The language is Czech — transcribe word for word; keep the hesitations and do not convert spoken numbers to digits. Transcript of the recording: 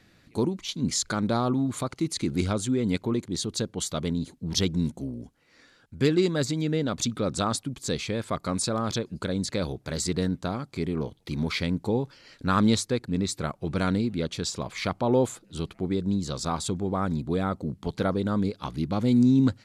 Korupčních skandálů fakticky vyhazuje několik vysoce postavených úředníků. Byli mezi nimi například zástupce šéfa kanceláře ukrajinského prezidenta Kirilo Tymošenko, náměstek ministra obrany Vjačeslav Šapalov, zodpovědný za zásobování vojáků potravinami a vybavením,